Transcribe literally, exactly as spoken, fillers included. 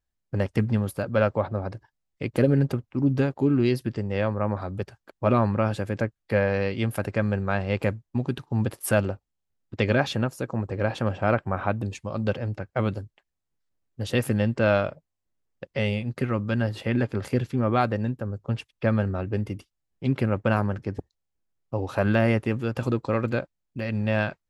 من هتبني مستقبلك واحدة واحدة. الكلام اللي انت بتقوله ده كله يثبت ان هي عمرها ما حبتك ولا عمرها شافتك آه، ينفع تكمل معاها. هي كانت ممكن تكون بتتسلى. ما تجرحش نفسك وما تجرحش مشاعرك مع حد مش مقدر قيمتك ابدا. انا شايف ان انت يعني يمكن ربنا شايل لك الخير فيما بعد ان انت ما تكونش بتكمل مع البنت دي. يمكن ربنا عمل كده او خلاها هي تبدأ تاخد القرار ده، لان